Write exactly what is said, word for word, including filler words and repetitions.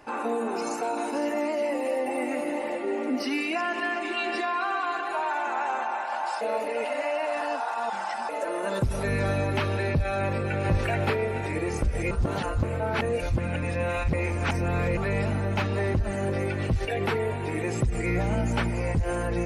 जिया नहीं जाता